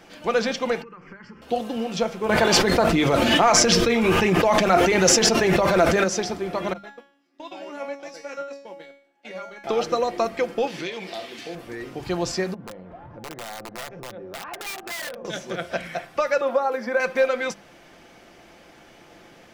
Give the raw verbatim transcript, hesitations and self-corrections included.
Quando a gente comentou da festa, todo mundo já ficou naquela expectativa. Ah, sexta tem, tem toca na tenda, sexta tem toca na tenda, sexta tem toca na tenda. Todo mundo realmente está esperando esse momento. E realmente hoje está lotado porque o povo veio. O povo veio. Porque você é do bem. Obrigado, graças a Deus. Ai, meu Deus! Toca do Vale, direto na mil.